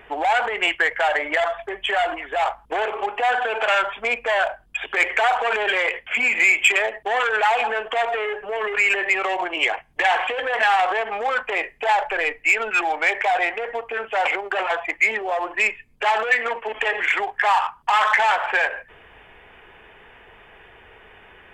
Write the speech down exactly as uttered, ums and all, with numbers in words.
Oamenii pe care i-am specializat vor putea să transmită spectacolele fizice online în toate mall-urile din România. De asemenea, avem multe teatre din lume care, neputând să ajungă la Sibiu, au zis, dar noi nu putem juca acasă